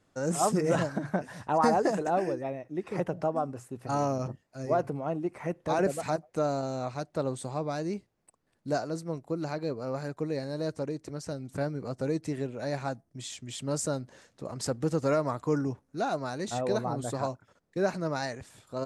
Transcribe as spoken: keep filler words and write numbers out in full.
اه بس بالظبط. يعني. او على الاقل في الاول يعني ليك حتت طبعا، بس في اه، ال- وقت ايوه. معين ليك حته انت عارف، بقى. حتى حتى لو صحاب عادي، لا لازم كل حاجة يبقى واحد كل، يعني انا ليا طريقتي مثلا، فاهم؟ يبقى طريقتي غير اي حد، مش مش مثلا تبقى مثبتة طريقة مع كله. لا معلش، اه كده والله احنا مش عندك صحاب، حق. كده احنا معارف